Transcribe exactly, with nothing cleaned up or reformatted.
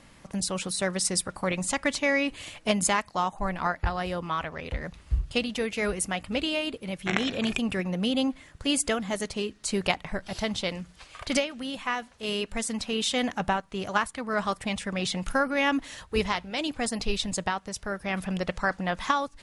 and Social Services Recording Secretary, and Zach Lawhorn, our L I O Moderator. Katie Giorgio is my committee aide, and if you need anything during the meeting, please don't hesitate to get her attention. Today we have a presentation about the Alaska Rural Health Transformation Program. We've had many presentations about this program from the Department of Health,